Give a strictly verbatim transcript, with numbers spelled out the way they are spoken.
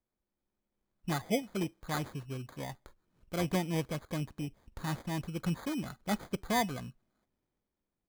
Now, hopefully prices will drop, but I don't know if that's going to be passed on to the consumer. That's the problem.